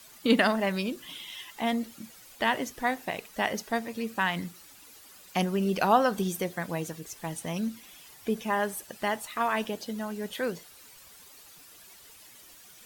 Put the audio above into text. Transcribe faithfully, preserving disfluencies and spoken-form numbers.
You know what I mean? And that is perfect. That is perfectly fine. And we need all of these different ways of expressing, because that's how I get to know your truth.